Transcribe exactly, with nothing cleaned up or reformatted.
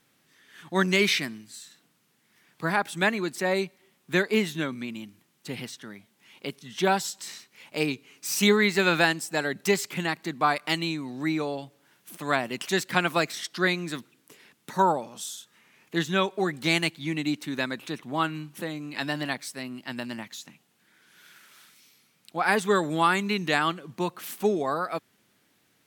Or nations. Perhaps many would say there is no meaning to history. It's just a series of events that are disconnected by any real thread. It's just kind of like strings of pearls. There's no organic unity to them. It's just one thing, and then the next thing, and then the next thing. Well, as we're winding down book four of